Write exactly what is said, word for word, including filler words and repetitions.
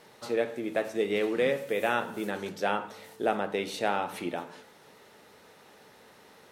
Una sèrie d'activitats de lleure per a dinamitzar la mateixa fira.